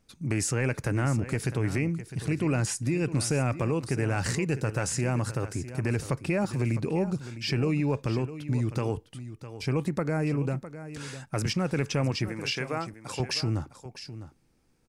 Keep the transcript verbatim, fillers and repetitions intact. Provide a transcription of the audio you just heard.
בישראל הקטנה, מוקפת אויבים, החליטו להסדיר את נושא ההפלות כדי להאחיד את התעשייה המחתרתית, כדי לפקח ולדאוג שלא יהיו הפלות מיותרות, שלא תיפגע הילודה. אז בשנת אלף תשע מאות שבעים ושבע, החוק שונה.